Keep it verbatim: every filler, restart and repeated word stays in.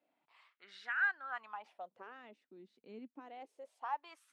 Já no Animais Fantásticos, ele parece, sabe,